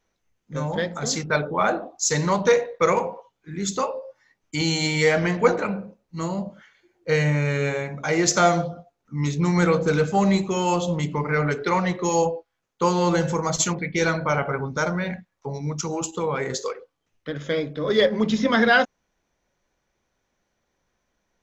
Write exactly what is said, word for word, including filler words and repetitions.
¿no? Así tal cual, Cenote Pro, listo, y eh, me encuentran, ¿no? Eh, ahí están mis números telefónicos, mi correo electrónico, toda la información que quieran para preguntarme, con mucho gusto, ahí estoy. Perfecto. Oye, muchísimas gracias.